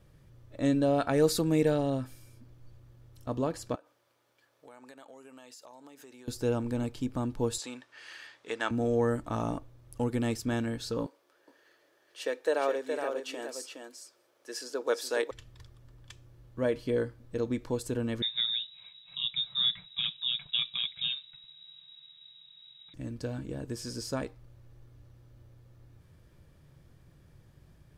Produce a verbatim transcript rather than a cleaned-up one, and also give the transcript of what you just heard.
And uh, I also made a a blogspot where I'm gonna organize all my videos that I'm gonna keep on posting in a more uh, organized manner. So check that out, check if, that you out if you have a chance. This is the website right here. It'll be posted on every. And uh, yeah, this is the site.